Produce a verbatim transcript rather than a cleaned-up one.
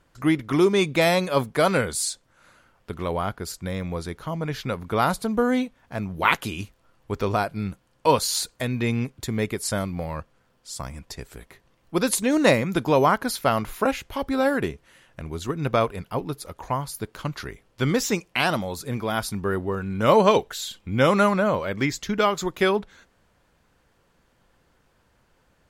greet gloomy gang of gunners. The Gloacus name was a combination of Glastonbury and wacky, with the Latin us ending to make it sound more scientific. With its new name, the Gloacus found fresh popularity and was written about in outlets across the country. The missing animals in Glastonbury were no hoax. No, no, no. At least two dogs were killed.